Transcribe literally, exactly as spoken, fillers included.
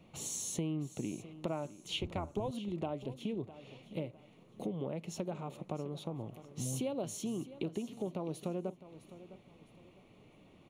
sempre, para checar a plausibilidade daquilo, é como é que essa garrafa parou na sua mão. Se ela sim, eu tenho que contar uma história da